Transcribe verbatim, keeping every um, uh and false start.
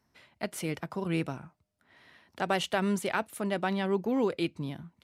erzählt Akoreba. Dabei stammen sie ab von der Banyaruguru-Ethnie.